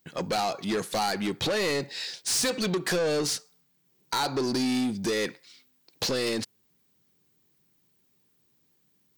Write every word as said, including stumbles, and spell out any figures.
about your five-year plan, simply because I believe that plans